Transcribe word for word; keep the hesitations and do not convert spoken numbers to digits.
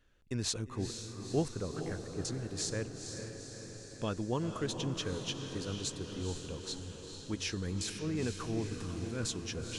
In the so-called Orthodox Catechism, it is said, "By the one Christian Church is understood the Orthodox, which remains fully in accord with the Universal Church,